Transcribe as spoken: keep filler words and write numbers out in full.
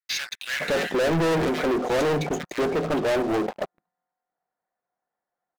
Die Stadt Glendale in Kalifornien profitierte von seinem Wohlstand.